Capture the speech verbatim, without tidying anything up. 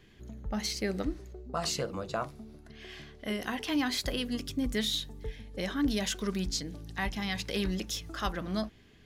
Başlayalım. Başlayalım hocam. Erken yaşta evlilik nedir? Hangi yaş grubu için erken yaşta evlilik kavramını